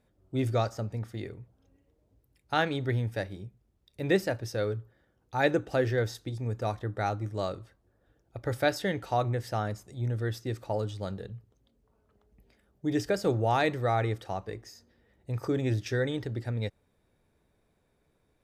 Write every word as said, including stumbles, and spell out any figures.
we've got something for you. I'm Ibrahim Fehi. In this episode, I had the pleasure of speaking with Doctor Bradley Love, a professor in cognitive science at the University of College London. We discuss a wide variety of topics, including his journey into becoming a